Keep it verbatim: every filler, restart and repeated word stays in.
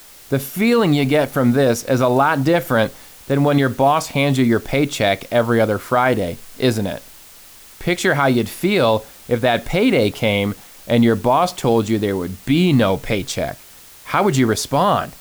The feeling you get from this is a lot different than when your boss hands you your paycheck every other Friday, isn't it? Picture how you'd feel if that payday came and your boss told you there would be no paycheck. How would you respond?